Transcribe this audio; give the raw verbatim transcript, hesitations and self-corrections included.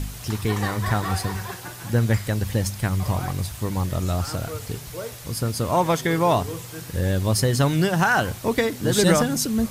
klicka in när de kan och sen den veckan det flest kan tar man och så får de andra lösa det typ. Och sen så, ja ah, var ska vi vara? Eh, vad sägs om nu här? Okej, okay, det blir bra.